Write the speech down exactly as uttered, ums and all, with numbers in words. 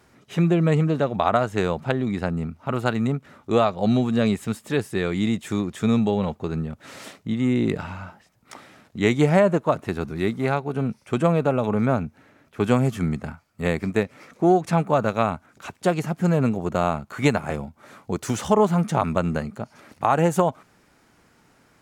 힘들면 힘들다고 말하세요. 팔육이사님. 하루살이님. 의학 업무 분장이 있으면 스트레스예요. 일이 주, 주는 법은 없거든요. 일이 아, 얘기해야 될 것 같아요. 저도. 얘기하고 좀 조정해달라고 그러면 조정해 줍니다. 예, 근데 꼭 참고 하다가 갑자기 사표 내는 것보다 그게 나아요. 두 서로 상처 안 받는다니까. 말해서